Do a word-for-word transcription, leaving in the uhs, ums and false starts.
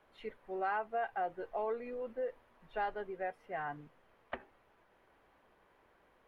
circolava ad Hollywood già da diversi anni.